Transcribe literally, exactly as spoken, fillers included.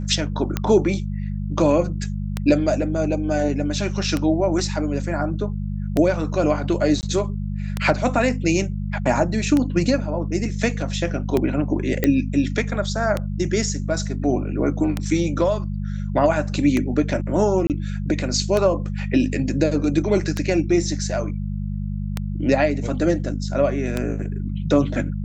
فشل كوبي كوبي جارد لما لما لما لما شاي يخش جوه ويسحب المدافعين عنده هو ياخد الكوره لوحده ايزو هتحط عليه اثنين هيعدي ويشوط ويجيبها برضه. دي الفكره في شكل كوبي. الفكره نفسها دي بيسك باسكت بول اللي هو يكون في جارد مع واحد كبير وبيكن رول بيكن سبوت اب. دي جمل تكتيكال بيسكس قوي دي عادي فاندامنتالز على راي دونكن.